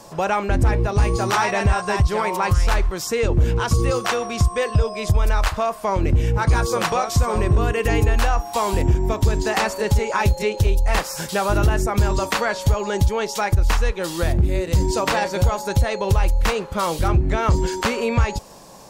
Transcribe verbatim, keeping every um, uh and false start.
But I'm the type that like to light another joint like Cypress Hill. I still do be spit loogies when I puff on it. I got some bucks on it, but it ain't enough on it. Fuck with the S, the T, I, D, E, S. Nevertheless, I'm hella fresh, rolling joints like a cigarette. So pass across the table like ping pong. I'm gone, beating my